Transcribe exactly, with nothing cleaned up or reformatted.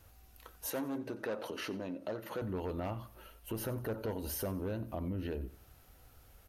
cent vingt-quatre chemin Alfred Le Renard, soixante-quatorze, cent vingt à Megève